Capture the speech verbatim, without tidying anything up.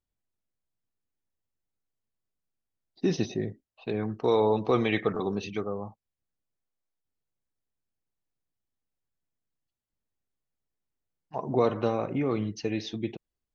Sì, sì, sì, sì, un po', un po' mi ricordo come si giocava. Ma guarda, io inizierei subito